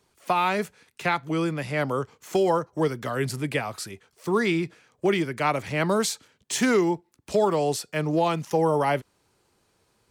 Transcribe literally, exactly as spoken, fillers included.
Five, Cap wielding the hammer. Four, we're the Guardians of the Galaxy. Three, what are you, the god of hammers? Two, portals. And one, Thor arriving.